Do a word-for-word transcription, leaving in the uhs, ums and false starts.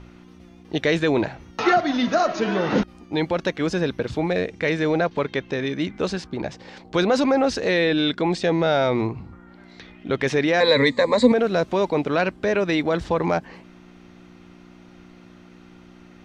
Y caes de una. ¡Qué habilidad, señor! No importa que uses el perfume, caes de una porque te di dos espinas. Pues más o menos el... ¿Cómo se llama? Lo que sería la ruedita, más o menos la puedo controlar, pero de igual forma...